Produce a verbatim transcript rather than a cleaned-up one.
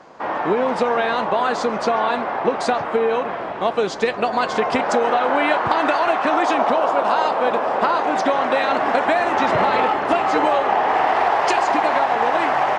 Wheels around, buys some time, looks upfield, offers step, not much to kick to, although we are Punter on a collision course with Harford. Harford's gone down, advantage is paid, Fletcher will